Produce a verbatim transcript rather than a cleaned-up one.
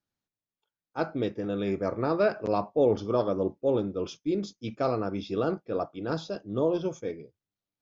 Admeten en la hivernada la pols groga del pol·len dels pins i cal anar vigilant que la pinassa no les ofegui.